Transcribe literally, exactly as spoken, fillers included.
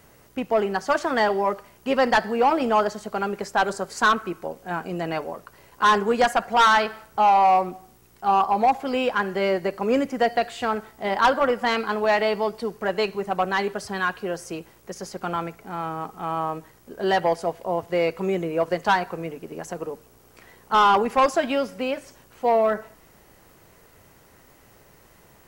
people in a social network, given that we only know the socioeconomic status of some people uh, in the network. And we just apply um, uh, homophily and the, the community detection uh, algorithm, and we're able to predict with about ninety percent accuracy the socioeconomic uh, um, levels of, of the community, of the entire community as a group. Uh, we've also used this for